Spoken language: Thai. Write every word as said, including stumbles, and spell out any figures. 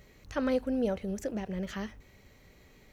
ทำไมคุณเหมียวถึงรู้สึกแบบนั้นคะ